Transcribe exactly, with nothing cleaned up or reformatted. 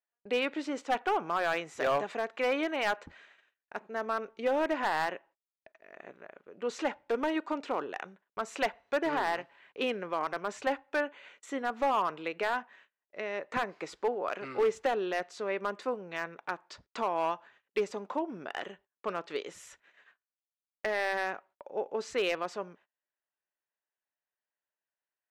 det är ju precis tvärtom har jag insett. Ja. Därför att grejen är att, att när man gör det här, då släpper man ju kontrollen. Man släpper det här mm. invanda, man släpper sina vanliga eh, tankespår. Mm. Och istället så är man tvungen att ta det som kommer på något vis. Eh, och, och se vad som